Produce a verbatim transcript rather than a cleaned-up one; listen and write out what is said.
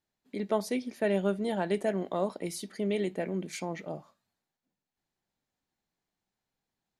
Il pensait qu'il fallait revenir à l'étalon or et supprimer l'étalon de change or.